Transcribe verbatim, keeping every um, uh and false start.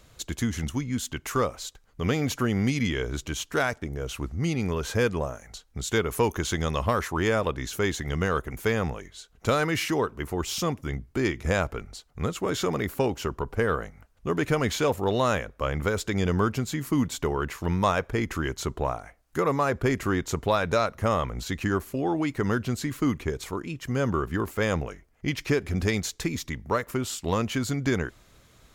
institutions we used to trust. The mainstream media is distracting us with meaningless headlines instead of focusing on the harsh realities facing American families. Time is short before something big happens, and that's why so many folks are preparing. They're becoming self-reliant by investing in emergency food storage from My Patriot Supply. Go to my patriot supply dot com and secure four-week emergency food kits for each member of your family. Each kit contains tasty breakfasts, lunches, and dinners.